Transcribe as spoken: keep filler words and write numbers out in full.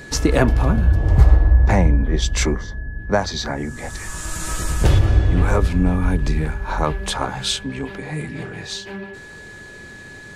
It's the Empire. Pain is truth. That is how you get it. You have no idea how tiresome your behavior is.